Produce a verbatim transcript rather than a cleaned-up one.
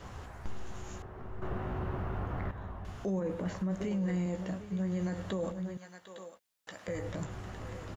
Ой, посмотри на это, но не на то, но не на то, это.